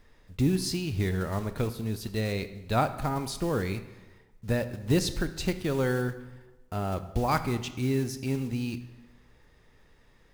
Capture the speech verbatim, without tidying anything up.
do see here on the coastal news today dot com story that this particular uh, blockage is in the